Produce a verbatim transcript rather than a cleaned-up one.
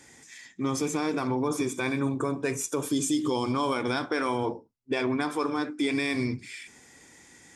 No se sabe tampoco si están en un contexto físico o no, ¿verdad? Pero de alguna forma tienen